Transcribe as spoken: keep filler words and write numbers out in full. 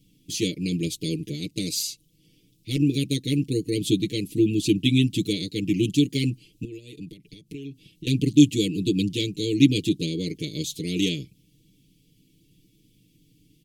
usia enam belas tahun ke atas. Han mengatakan program suntikan flu musim dingin juga akan diluncurkan mulai empat April yang bertujuan untuk menjangkau lima juta warga Australia.